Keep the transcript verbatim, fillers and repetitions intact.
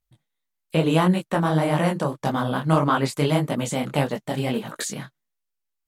Eli jännittämällä ja rentouttamalla normaalisti lentämiseen käytettäviä lihaksia.